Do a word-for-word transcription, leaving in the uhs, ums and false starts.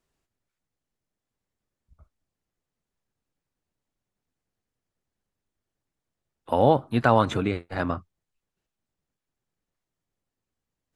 哦，你打网球厉害吗？